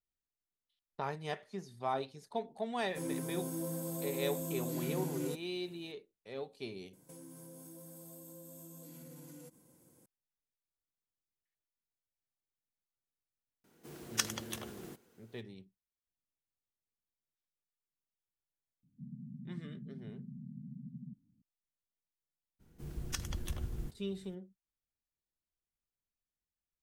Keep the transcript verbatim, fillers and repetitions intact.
Tiny Epics Vikings. Como, como é? É meio. É, é o quê? Um euro ele? É o quê? Hum, entendi. Uhum, uhum. Sim, sim.